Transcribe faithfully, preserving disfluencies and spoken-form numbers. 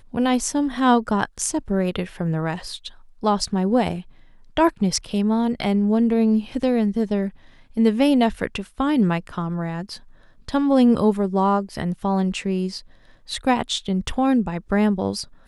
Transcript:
when I somehow got separated from the rest, lost my way, darkness came on, and wandering hither and thither in the vain effort to find my comrades, tumbling over logs and fallen trees, scratched and torn by brambles,